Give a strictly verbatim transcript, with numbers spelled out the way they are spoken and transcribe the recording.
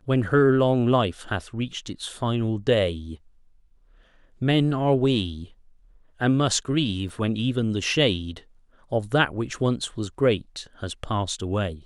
when her long life hath reached its final day. Men are we, and must grieve when even the shade of that which once was great has passed away.